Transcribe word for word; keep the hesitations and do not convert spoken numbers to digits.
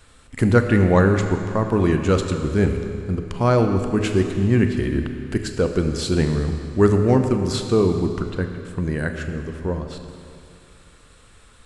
Conducting wires were properly adjusted within, and the pile with which they communicated fixed up in the sitting room, where the warmth of the stove would protect it from the action of the frost.